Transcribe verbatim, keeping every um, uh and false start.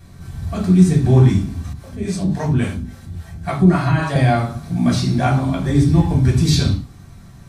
Watu is a bully. There is no problem. Hakuna haja ya mashindano. There is no competition.